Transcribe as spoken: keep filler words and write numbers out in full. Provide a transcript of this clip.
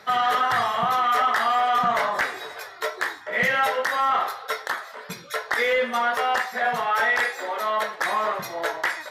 মাতা সেবায় পরম ধর্ম